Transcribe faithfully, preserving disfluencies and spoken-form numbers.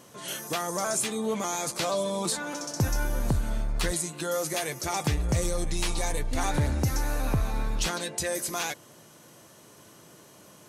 Ride, ride city with my eyes closed. Crazy girls got it poppin', A O D got it poppin'. Tryna text my